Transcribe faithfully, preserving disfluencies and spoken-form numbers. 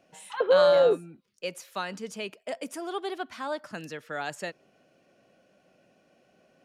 Um, it's fun to take. It's a little bit of a palate cleanser for us. And